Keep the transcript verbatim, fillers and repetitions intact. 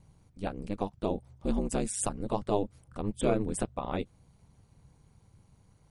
人嘅角度去控制神嘅角度，咁將會失敗。